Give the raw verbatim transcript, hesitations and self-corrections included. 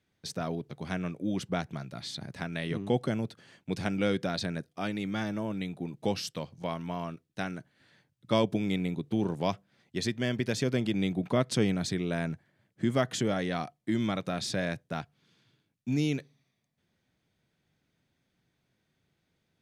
sitä uutta, kun hän on uusi Batman tässä. Että hän ei mm. ole kokenut, mutta hän löytää sen, että ai niin, mä en ole niin kuin kosto, vaan mä oon tämän kaupungin niin kuin turva. Ja sit meidän pitäisi jotenkin niin kuin katsojina silleen hyväksyä ja ymmärtää se, että niin